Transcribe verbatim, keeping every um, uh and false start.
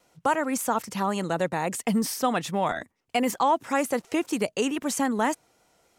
buttery soft Italian leather bags, and so much more. And is all priced at fifty to eighty percent less.